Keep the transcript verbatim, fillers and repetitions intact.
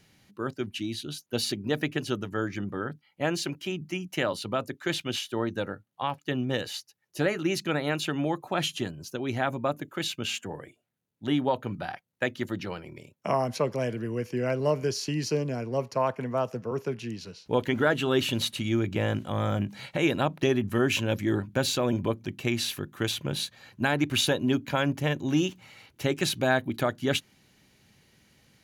birth of Jesus, the significance of the virgin birth, and some key details about the Christmas story that are often missed. Today, Lee's going to answer more questions that we have about the Christmas story. Lee, welcome back. Thank you for joining me. Oh, I'm so glad to be with you. I love this season. I love talking about the birth of Jesus. Well, congratulations to you again on, hey, an updated version of your best-selling book, The Case for Christmas. ninety percent new content. Lee, take us back. We talked yesterday.